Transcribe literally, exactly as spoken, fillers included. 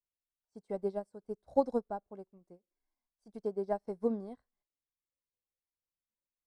si tu as déjà sauté trop de repas pour les compter, si tu t'es déjà fait vomir,